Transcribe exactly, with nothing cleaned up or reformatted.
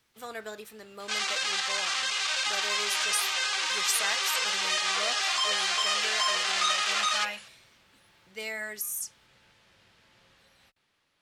vulnerability from the moment that you're born, whether it is just your sex, or the way you look, or your gender, or the way you identify. There's